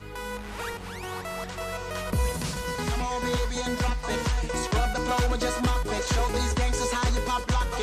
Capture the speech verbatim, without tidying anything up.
Come on, baby, and drop it. Scrub the floor and just mop it. Show these gangsters how you pop lock it.